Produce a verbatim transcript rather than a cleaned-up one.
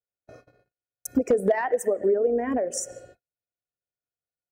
Because that is what really matters.